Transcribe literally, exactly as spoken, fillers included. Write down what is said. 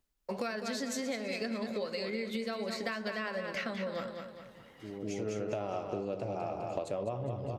怪了，就是之前有一个很火的一个日剧叫《我是大哥大》的，你看过吗？我是大哥大，好像忘了。